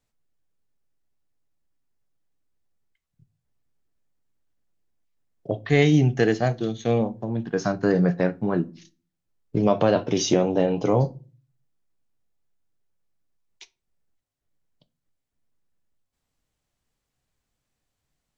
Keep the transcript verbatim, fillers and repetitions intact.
Ok, interesante, es una forma interesante de meter como el, el mapa de la prisión dentro.